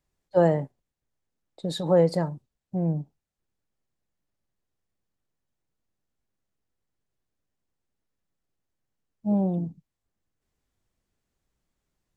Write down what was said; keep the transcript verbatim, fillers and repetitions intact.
对，就是会这样。嗯嗯